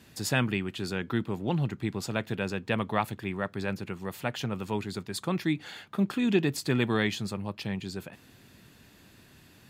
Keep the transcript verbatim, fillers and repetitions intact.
Assembly, which is a group of one hundred people selected as a demographically representative reflection of the voters of this country, concluded its deliberations on what changes, if any,